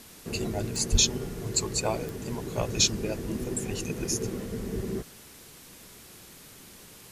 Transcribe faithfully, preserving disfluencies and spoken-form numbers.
kemalistischen und sozialdemokratischen Werten verpflichtet ist.